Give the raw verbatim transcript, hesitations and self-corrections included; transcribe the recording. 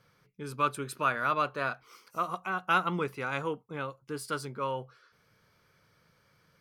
is about to expire. How about that? Uh, I, I'm with you. I hope, you know, this doesn't go